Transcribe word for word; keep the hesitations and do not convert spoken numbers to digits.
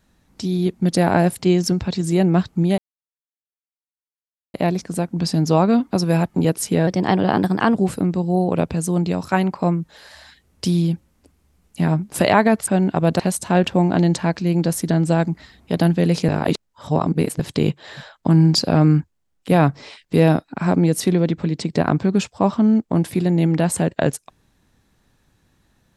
die mit der AfD sympathisieren, macht mir ehrlich gesagt ein bisschen Sorge. Also wir hatten jetzt hier den ein oder anderen Anruf im Büro oder Personen, die auch reinkommen, die ja verärgert sind, aber Festhaltung an den Tag legen, dass sie dann sagen, ja, dann wähle ich ja am B S F D. Und ähm, ja, wir haben jetzt viel über die Politik der Ampel gesprochen und viele nehmen das halt als